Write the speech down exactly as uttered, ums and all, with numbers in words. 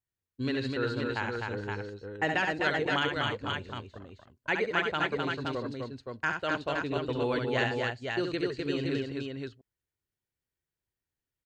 ministers and pastors, and that's where I get my, my, my confirmation. I get my confirmation from after I'm talking with the Lord. Yes, yes, yes. He'll give it to me in His.